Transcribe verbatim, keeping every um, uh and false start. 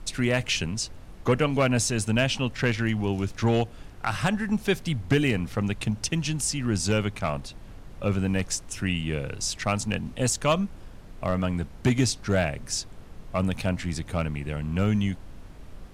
reactions, Godongwana says the National Treasury will withdraw one hundred fifty billion dollars from the contingency reserve account over the next three years. Transnet and Eskom are among the biggest drags on the country's economy. There are no new